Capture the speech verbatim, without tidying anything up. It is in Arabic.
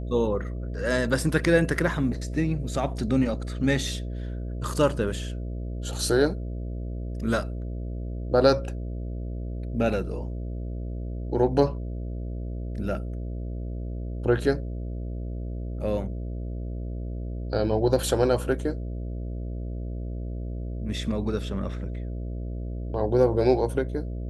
ثور. آه بس انت كده انت كده حمستني وصعبت الدنيا اكتر. ماشي، اخترت يا باشا. شخصية؟ لا. بلد؟ بلد اه. أوروبا؟ لا. أفريقيا؟ اه. آه، موجودة في شمال أفريقيا؟ مش موجودة في شمال افريقيا. موجودة في جنوب أفريقيا؟